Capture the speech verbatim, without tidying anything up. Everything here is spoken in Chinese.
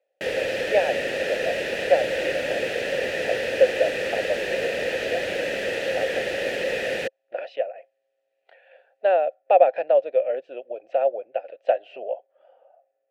下一次的下一次的才真的把这个把它拿下来。那爸爸看到这个儿子稳扎稳打的战术哦，